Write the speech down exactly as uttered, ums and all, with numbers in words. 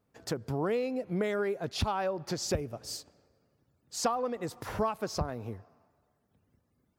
to bring Mary a child to save us. Solomon is prophesying here.